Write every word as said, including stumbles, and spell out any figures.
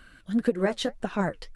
one could retch up the heart.